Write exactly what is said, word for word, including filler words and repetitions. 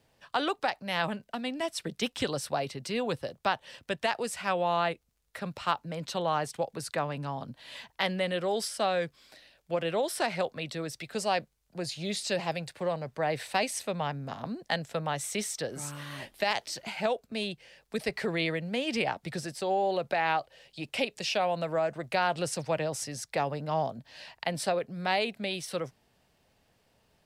I look back now and, I mean, that's a ridiculous way to deal with it. But but that was how I compartmentalised what was going on. And then it also, what it also helped me do is because I was used to having to put on a brave face for my mum and for my sisters, right. that helped me with a career in media because it's all about you keep the show on the road regardless of what else is going on. And so it made me sort of